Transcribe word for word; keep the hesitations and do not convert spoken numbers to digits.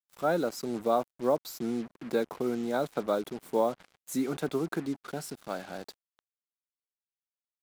Freilassung warf Robson der Kolonialverwaltung vor, sie unterdrücke die Pressefreiheit.